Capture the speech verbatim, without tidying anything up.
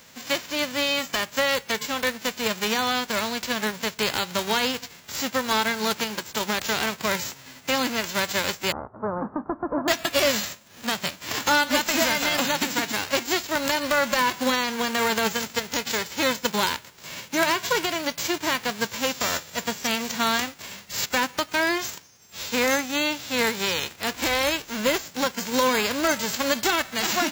fifty of these, that's it. They're two hundred fifty of the yellow. They're only two hundred fifty of the white. Super modern looking, but still retro. And of course, the only thing that's retro is the is nothing. Um, nothing's retro. Nothing's retro. It's just remember back when, when there were those instant pictures. Here's the black. You're actually getting the two-pack of the paper at the same time. Scrapbookers, hear ye, hear ye. Okay? This, look, as Lori emerges from the darkness.